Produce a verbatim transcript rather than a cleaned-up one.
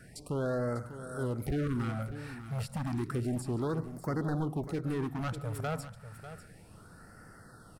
împreună miștirile credinței lor, cu atât mai mult cu cât ne recunoaștem, frați,